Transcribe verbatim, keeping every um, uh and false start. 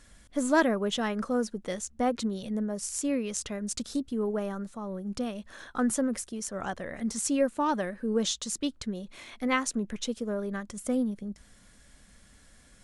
His letter, which I enclose with this, begged me in the most serious terms to keep you away on the following day, on some excuse or other, and to see your father, who wished to speak to me, and asked me particularly not to say anything